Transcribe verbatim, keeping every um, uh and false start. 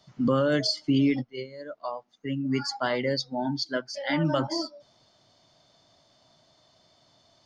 Birds feed their offspring with spiders, worms, slugs, and bugs.